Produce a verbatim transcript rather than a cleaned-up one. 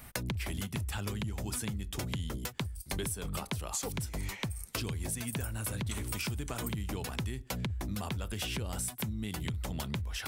کلید طلایی حسین تویی به سرقت رفت. جایزه در نظر گرفته شده برای یابنده مبلغ شصت میلیون تومان می باشد.